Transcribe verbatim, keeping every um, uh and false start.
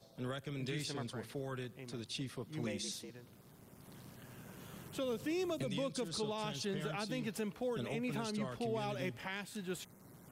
and recommendations were forwarded Amen. to the chief of police. You may be seated. So the theme of the, the book of Colossians, I think it's important anytime you pull out a passage of